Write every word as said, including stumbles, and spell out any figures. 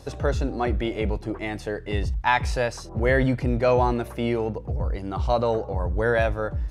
this person might be able to answer is access, where you can go on the field or in the huddle or wherever.